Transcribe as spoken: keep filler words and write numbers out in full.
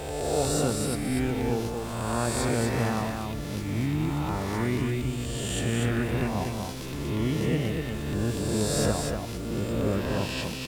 This is a beautiful audio down. You are reading Sheridan Hall. Read it. This is yourself.